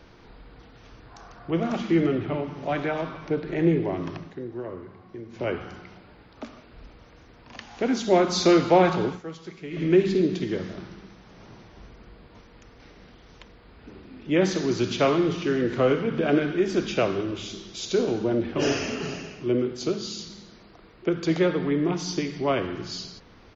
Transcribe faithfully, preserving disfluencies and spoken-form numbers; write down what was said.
Without human help, I doubt that anyone can grow in faith. That is why it's so vital for us to keep meeting together. Yes, it was a challenge during COVID, and it is a challenge still when health limits us, but together we must seek ways